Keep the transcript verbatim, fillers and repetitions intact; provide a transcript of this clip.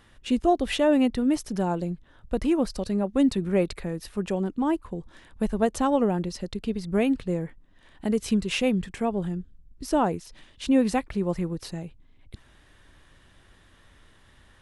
She thought of showing it to Mister Darling, but he was totting up winter greatcoats for John and Michael, with a wet towel around his head to keep his brain clear, and it seemed a shame to trouble him. Besides, she knew exactly what he would say.